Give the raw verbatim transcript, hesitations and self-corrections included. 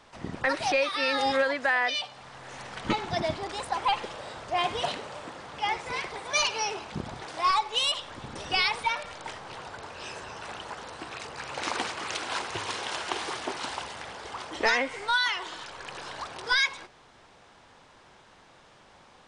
I'm shaking really bad. I'm gonna do this, okay? Ready? Get set, ready. Ready? Get set. Nice. More. What?